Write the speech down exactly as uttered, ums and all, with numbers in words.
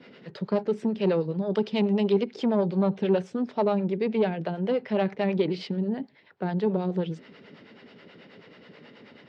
E, tokatlasın Keloğlan'ı, o da kendine gelip kim olduğunu hatırlasın falan gibi bir yerden de karakter gelişimini bence bağlarız.